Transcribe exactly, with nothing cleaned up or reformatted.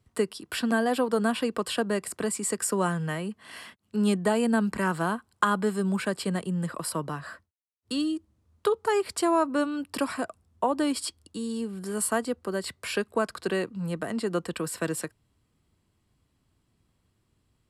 Tyki przynależą do naszej potrzeby ekspresji seksualnej, nie daje nam prawa, aby wymuszać je na innych osobach. I tutaj chciałabym trochę odejść i w zasadzie podać przykład, który nie będzie dotyczył sfery seksualnej.